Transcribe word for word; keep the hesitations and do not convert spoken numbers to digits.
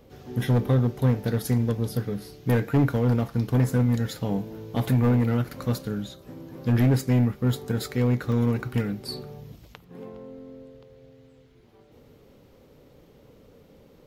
which is a part of the plant that are seen above the surface. They are cream-colored and often twenty centimeters tall, often growing in erect clusters. Their genus name refers to their scaly, cone-like appearance.